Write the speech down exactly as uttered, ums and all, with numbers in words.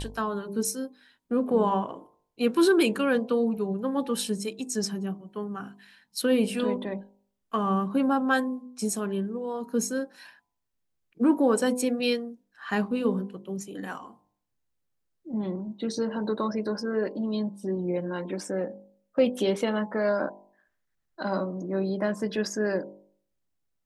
知道的。可是如果也不是每个人都有那么多时间一直参加活动嘛，所以就对对，呃会慢慢减少联络。可是如果再见面，还会有很多东西聊。嗯，就是很多东西都是一面之缘了，就是会结下那个嗯友谊，但是就是